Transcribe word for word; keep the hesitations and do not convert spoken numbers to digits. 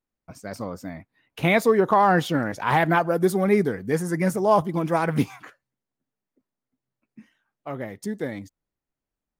That's, that's all it's saying. Cancel your car insurance. I have not read this one either. This is against the law if you're going to drive the vehicle. Okay, two things.